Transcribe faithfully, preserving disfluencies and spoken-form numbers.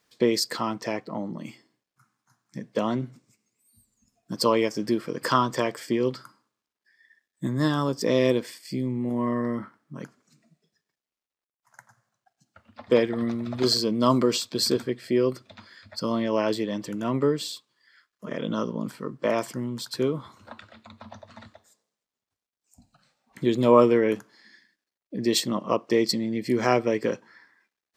space contact only. Hit done. That's all you have to do for the contact field. And now let's add a few more, like bedroom. This is a number specific field, so it only allows you to enter numbers. We'll add another one for bathrooms too. There's no other additional updates. I mean, if you have like a